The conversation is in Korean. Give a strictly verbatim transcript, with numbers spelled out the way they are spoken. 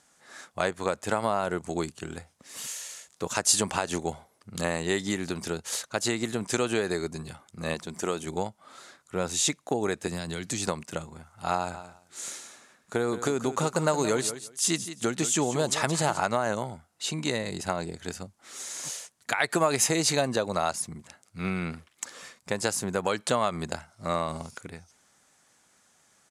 와이프가 드라마를 보고 있길래 또 같이 좀 봐주고, 네, 얘기를 좀 들어, 같이 얘기를 좀 들어줘야 되거든요. 네, 좀 들어주고, 그래서 씻고 그랬더니 한 열두 시 넘더라고요. 아, 그리고 그, 그 녹화 끝나고 열 시, 열두 시쯤 오면 잠이 잘 안 와요. 신기해, 이상하게. 그래서 깔끔하게 세 시간 자고 나왔습니다. 음, 괜찮습니다. 멀쩡합니다. 어, 그래요.